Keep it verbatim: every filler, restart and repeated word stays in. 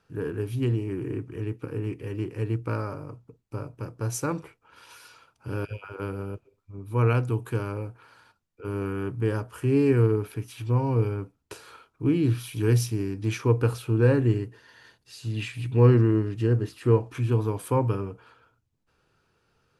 La, la vie, elle est, elle est pas, elle est, elle est, elle est pas, pas, pas, pas simple. Euh, euh, voilà, donc, euh, euh, mais après, euh, effectivement, euh, oui, je dirais c'est des choix personnels et si je, moi, je, je dirais, bah, si tu veux avoir plusieurs enfants, bah,